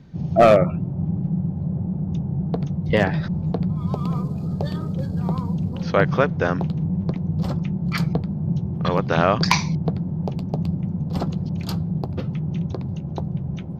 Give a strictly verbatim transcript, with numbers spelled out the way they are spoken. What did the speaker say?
Uh, yeah. So I clipped them. Oh, what the hell?